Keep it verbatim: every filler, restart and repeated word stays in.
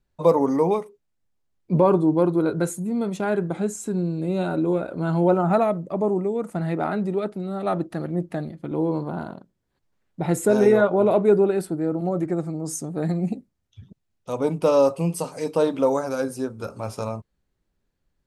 الابر واللور. برضو برضو لا، بس دي ما مش عارف، بحس ان هي اللي هو ما هو انا هلعب ابر ولور، فانا هيبقى عندي الوقت ان انا العب التمارين التانية، فاللي هو ما ب- بحسها اللي هي ايوه. ولا ابيض ولا اسود، هي رمادي كده في النص، فاهمني؟ طب انت تنصح ايه طيب لو واحد عايز يبدأ مثلا؟